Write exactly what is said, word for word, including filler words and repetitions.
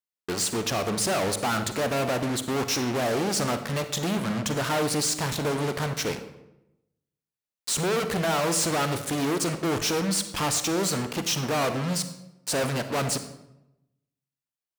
which are themselves bound together by these watery ways and are connected even to the houses scattered over the country. Smaller canals surround the fields and orchards, pastures and kitchen gardens, serving at once